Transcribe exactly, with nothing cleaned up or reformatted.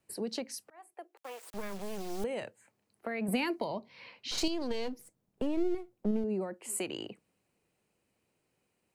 which express the place where we live. For example, she lives in New York City.